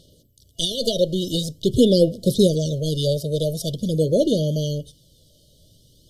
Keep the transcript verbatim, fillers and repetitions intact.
I gotta be, is depending on, because we have a lot of radios or whatever, so depending on what radio I'm on,